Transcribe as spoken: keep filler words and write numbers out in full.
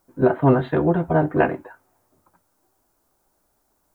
La zona segura para el planeta.